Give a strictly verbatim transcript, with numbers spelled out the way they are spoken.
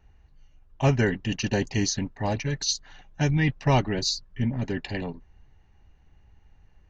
Other digitization projects have made progress in other titles.